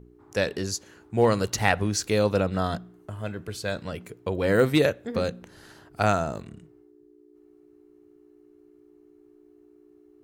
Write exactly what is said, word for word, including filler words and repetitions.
that is more on the taboo scale that I'm not one hundred percent like aware of yet, mm-hmm. but um